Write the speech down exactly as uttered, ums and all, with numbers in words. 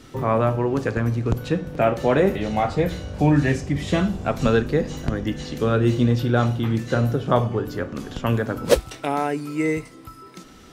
খাওয়া দাওয়া করবো, চেঁচামেচি করছে। তারপরে এই মাছের ফুল ডেসক্রিপশন আপনাদেরকে আমি দিচ্ছি, কোথা দিয়ে কিনেছিলাম, কি বৃত্তান্ত সব বলছি আপনাদের, সঙ্গে থাকুন। আইয়ে